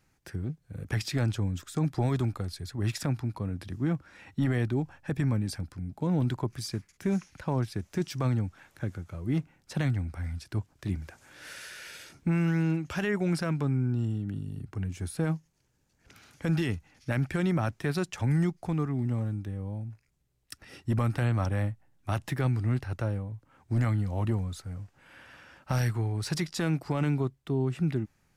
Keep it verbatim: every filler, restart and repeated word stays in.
백 시간 좋은 숙성 부엉이 돈가스에서 외식 상품권을 드리고요. 이외에도 해피머니 상품권, 원두커피 세트, 타월 세트, 주방용 칼과 가위, 차량용 방향지도 드립니다. 음, 팔일공삼 번님이 보내주셨어요. 현디, 남편이 마트에서 정육 코너를 운영하는데요. 이번 달 말에 마트가 문을 닫아요. 운영이 어려워서요. 아이고, 새 직장 구하는 것도 힘들고